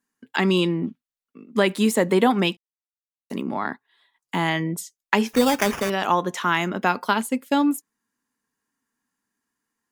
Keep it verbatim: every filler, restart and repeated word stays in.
I mean, like you said, they don't make anymore. And I feel like I say that all the time about classic films.